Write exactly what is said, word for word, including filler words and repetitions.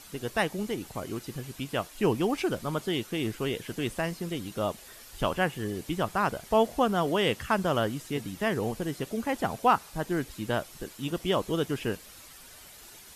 这个代工这一块，尤其它是比较具有优势的。那么这也可以说也是对三星的一个挑战是比较大的。包括呢，我也看到了一些李在镕他的一些公开讲话，他就是提的一个比较多的就是